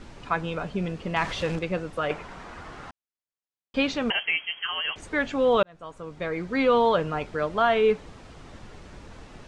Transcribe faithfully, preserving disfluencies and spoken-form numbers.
talking about human connection, because it's like vacation spiritual and it's also very real and like real life.